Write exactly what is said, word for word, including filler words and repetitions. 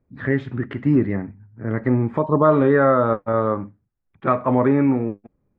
تخيش بالكتير يعني. لكن الفترة بقى اللي هي آه، بتاع قمرين